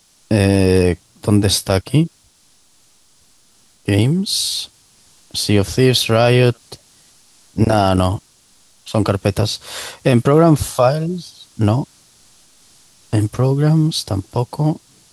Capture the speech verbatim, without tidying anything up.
Eh, ¿dónde está aquí? Games. Sea of Thieves, Riot. Nada, no. Son carpetas. En Program Files, no. En Programs tampoco.